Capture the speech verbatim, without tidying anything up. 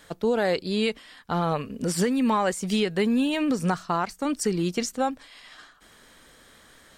которая и э, занималась веданием, знахарством, целительством.